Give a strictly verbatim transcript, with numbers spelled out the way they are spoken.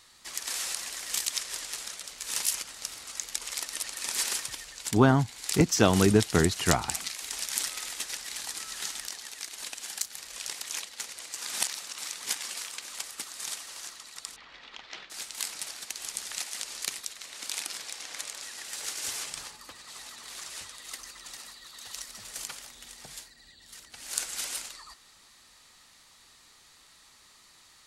Well, it's only the first try.